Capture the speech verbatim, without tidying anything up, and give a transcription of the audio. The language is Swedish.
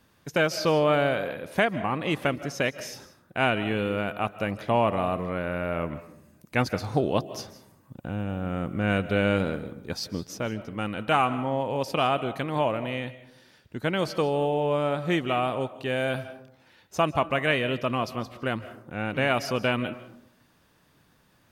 Istället så eh, femman i femtiosex är ju att den klarar eh, ganska så hårt. Eh, med eh, ja, smuts är det inte, men damm och, och sådär. Du kan nog ha den i... Du kan nog stå och hyvla och eh, sandpappra grejer utan några som helst problem. Eh, det är alltså den...